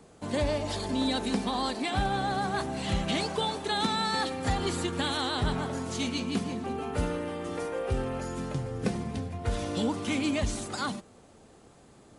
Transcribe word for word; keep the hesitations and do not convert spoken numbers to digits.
Ter minha vitória, encontrar felicidade. O que está